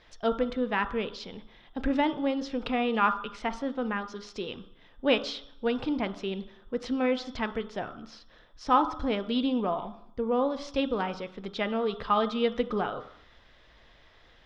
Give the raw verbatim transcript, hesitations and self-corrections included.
open to evaporation and prevent winds from carrying off excessive amounts of steam, which, when condensing, would submerge the temperate zones. Salts play a leading role, the role of stabilizer for the general ecology of the globe.